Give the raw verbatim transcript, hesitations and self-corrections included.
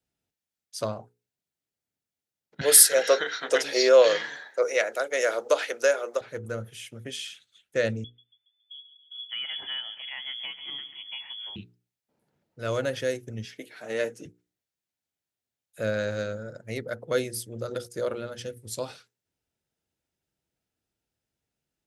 صعب. بُص هي تض تضحيات، ت يعني أنت عارف يا هتضحي بده يا هتضحي بده ما فيش ما فيش تاني. لو أنا شايف إن شريك حياتي آآ هيبقى كويس وده الاختيار اللي أنا شايفه صح